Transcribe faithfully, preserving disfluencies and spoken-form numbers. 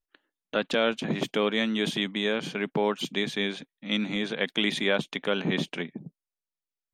The church historian Eusebius reports this in his Ecclesiastical History.